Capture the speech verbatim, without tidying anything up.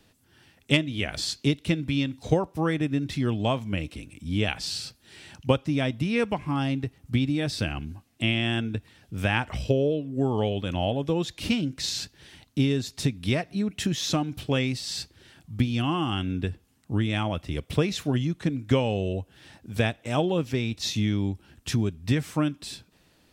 And yes, it can be incorporated into your lovemaking, yes. But the idea behind B D S M and that whole world and all of those kinks is to get you to some place beyond reality, a place where you can go that elevates you to a different